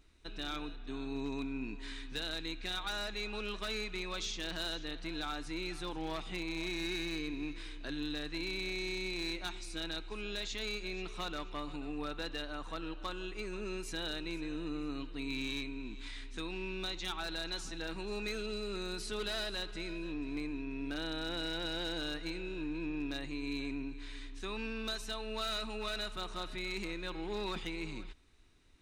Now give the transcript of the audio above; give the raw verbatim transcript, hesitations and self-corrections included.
تعدون ذلك عالم الغيب والشهادة العزيز الرحيم الذي أحسن كل شيء خلقه وبدأ خلق الإنسان من طين ثم جعل نسله من سلالة من ماء مهين ثم سواه ونفخ فيه من روحه